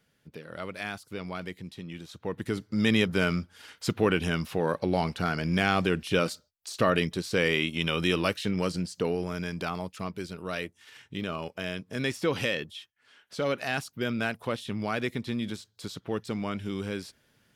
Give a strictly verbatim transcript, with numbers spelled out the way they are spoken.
there. I would ask them why they continue to support, because many of them supported him for a long time. And now they're just starting to say, you know, the election wasn't stolen and Donald Trump isn't right, you know, and, and they still hedge. So I would ask them that question, why they continue to, to support someone who has